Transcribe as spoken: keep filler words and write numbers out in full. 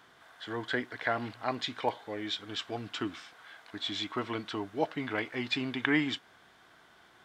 to rotate the cam anti-clockwise on this one tooth, which is equivalent to a whopping great eighteen degrees.